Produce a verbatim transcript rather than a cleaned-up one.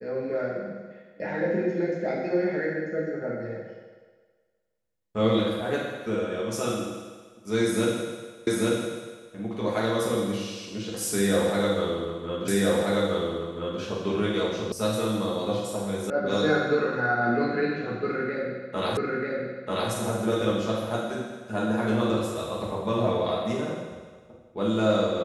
هم يا حاجات ريد فلاجز تعديها وهي حاجات ريد فلاجز ما تعديهاش. هقول لك في حاجات آه، يعني مثلا زي الذات. يعني ممكن تبقى حاجه مثلا مش مش اساسيه، او حاجه ما ما- ما- او حاجه ما ما- مش هتضرني، او مش هت- بس أنا مثلا ما ما اقدرش استحمل الذات لا بس هي ده. هتضر، ما اللونج رينج هتضر جامد. انا حاسس هتضر جامد. انا حاسس لحد دلوقتي انا مش عارف احدد هل دي حاجه انا اقدر أست- اتقبلها واعديها، ولا